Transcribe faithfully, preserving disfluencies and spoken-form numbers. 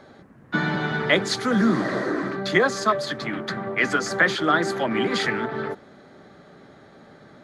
Extralube Tear Substitute is a specialized formulation